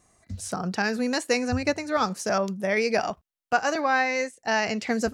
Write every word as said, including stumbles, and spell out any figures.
sometimes we miss things and we get things wrong. So there you go. But otherwise, uh, in terms of